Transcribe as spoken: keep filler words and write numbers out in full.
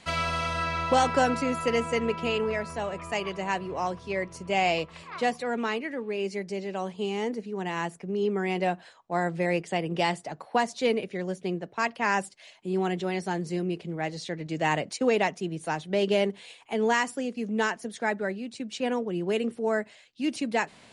Welcome to Citizen McCain. We are so excited to have you all here today. Just a reminder to raise your digital hand if you want to ask me, Miranda, or our very exciting guest a question. If you're listening to the podcast and you want to join us on Zoom, you can register to do that at two a dot t v slash Megan. And lastly, if you've not subscribed to our YouTube channel, what are you waiting for? youtube dot